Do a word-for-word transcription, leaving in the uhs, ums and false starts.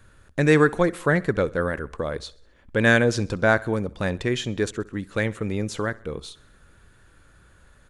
And they were quite frank about their enterprise: bananas and tobacco in the plantation district reclaimed from the insurrectos.